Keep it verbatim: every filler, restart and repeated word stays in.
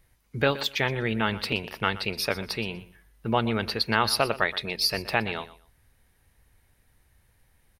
Built January nineteenth, nineteen seventeen, the monument is now celebrating its centennial.